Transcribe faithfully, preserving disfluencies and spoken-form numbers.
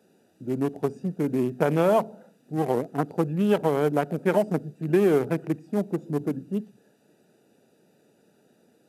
de notre site des tanneurs pour euh, introduire euh, la conférence intitulée euh, « Réflexion cosmopolitique ».